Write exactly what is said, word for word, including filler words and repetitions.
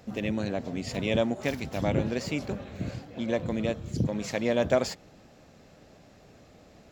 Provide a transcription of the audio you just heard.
Tenemos la comisaría de la mujer, que está Barrio Andresito, y la comisaría de la tercera.